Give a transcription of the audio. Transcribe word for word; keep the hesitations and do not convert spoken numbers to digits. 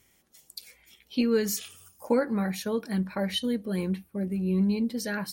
He was court-martialed and partially blamed for the Union disaster.